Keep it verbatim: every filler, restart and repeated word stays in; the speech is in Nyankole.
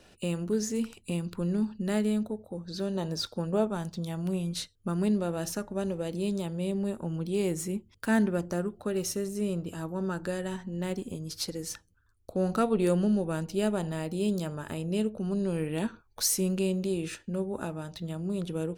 Embuzi, empunu nari enkoko zoona nizikundwa abantu nyamwingi. Bamwe nibabaasa kuba nibarya enyama emwe omuri ezi kandi batarikukoresa ezindi ahabw'amagara nari enyikiriza. Kwonka buri omwe omu bantu yaaba narya enyama aine erikumunuurira kusinga endiijo n'obu abantu nyamwingi bari